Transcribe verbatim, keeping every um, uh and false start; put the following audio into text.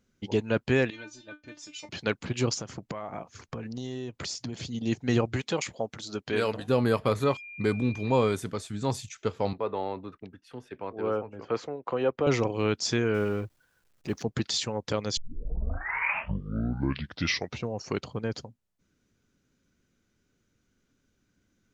Il gagne la P L, et vas-y, la P L c'est le championnat le plus dur, ça faut pas, faut pas le nier. En plus, il doit finir les meilleurs buteurs, je crois, en plus de P L. Meilleur non buteur, meilleur passeur. Mais bon, pour moi, euh, c'est pas suffisant. Si tu performes pas dans d'autres compétitions, c'est pas Ouais, intéressant, mais tu de toute vois. façon, quand il n'y a pas, genre, euh, tu sais, euh, les compétitions internationales, euh, la Ligue des Champions, hein, faut être honnête, hein.